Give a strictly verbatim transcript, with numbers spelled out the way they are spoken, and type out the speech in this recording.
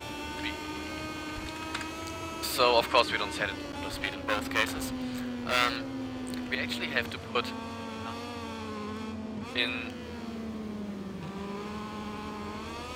So of course we don't set it to speed in both cases. Um, we actually have to put in